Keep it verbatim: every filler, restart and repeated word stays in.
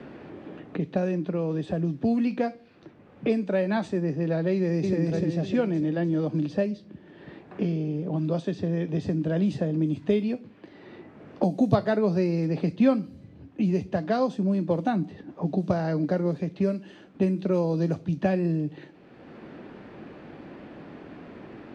que está dentro de salud pública, entra en ACE desde la ley de descentralización en el año dos mil seis, eh, cuando ACE se descentraliza del ministerio, ocupa cargos de, de gestión y destacados y muy importantes. Ocupa un cargo de gestión dentro del hospital